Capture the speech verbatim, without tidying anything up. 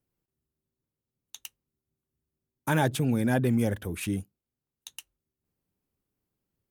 Ana cin waina da miyar taushe.